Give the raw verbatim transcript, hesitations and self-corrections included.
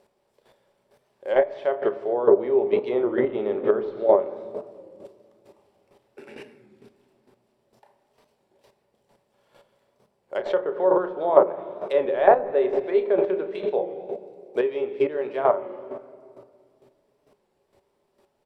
Acts chapter four, we will begin reading in verse one. Acts chapter four, verse one. And as they spake unto the people, they being Peter and John,